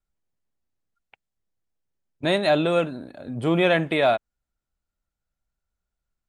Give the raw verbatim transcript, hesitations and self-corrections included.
नहीं नहीं, अल्लू junior N T R.